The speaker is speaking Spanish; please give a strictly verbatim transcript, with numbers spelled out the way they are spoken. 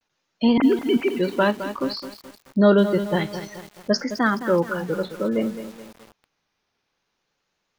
Eran los principios básicos, no los detalles, los que estaban provocando los problemas.